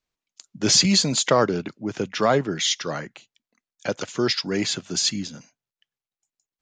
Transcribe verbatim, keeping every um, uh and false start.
The season started with a drivers' strike at the first race of the season.